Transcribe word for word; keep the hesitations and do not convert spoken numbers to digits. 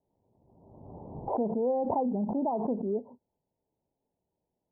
此时他已经知道自己